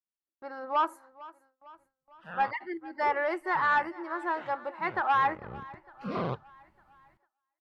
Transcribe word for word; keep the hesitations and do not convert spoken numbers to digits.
في الوصف. فجت المدرسة قعدتني مثلا جنب الحيطة وقعدتني